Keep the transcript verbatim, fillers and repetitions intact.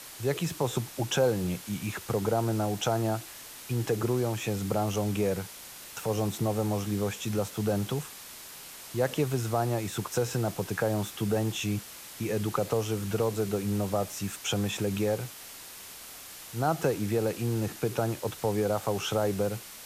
W jaki sposób uczelnie i ich programy nauczania integrują się z branżą gier, tworząc nowe możliwości dla studentów? Jakie wyzwania i sukcesy napotykają studenci i edukatorzy w drodze do innowacji w przemyśle gier? Na te i wiele innych pytań odpowie Rafał Schreiber,